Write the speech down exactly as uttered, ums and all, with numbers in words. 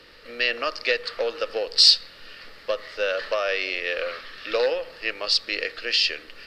may not get all the votes, but uh, by uh, law, he must be a Christian.